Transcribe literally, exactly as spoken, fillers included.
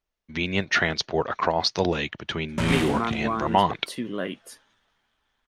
Convenient transport across the lake between New York and Vermont. Too late.